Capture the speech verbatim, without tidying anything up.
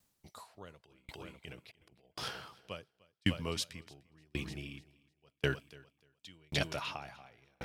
incredibly, you know, capable. But do most people really need what they're, they're doing at the high, high